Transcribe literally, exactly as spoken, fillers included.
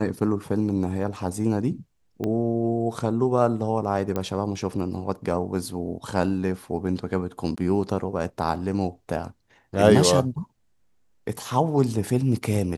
يقفلوا الفيلم النهاية الحزينة دي، وخلوه بقى اللي هو العادي بقى، شبه ما شفنا ان هو اتجوز وخلف وبنته جابت كمبيوتر وبقت تعلمه وبتاع. ايوه. المشهد ده اتحول لفيلم كامل.